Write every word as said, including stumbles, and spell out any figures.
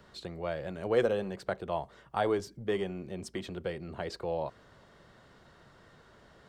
interesting way, in a way that I didn't expect at all. I was big in, in speech and debate in high school.